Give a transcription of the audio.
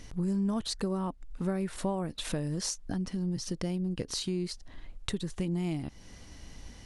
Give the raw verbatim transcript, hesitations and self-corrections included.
will not go up very far at first until Mister Damon gets used to the thin air.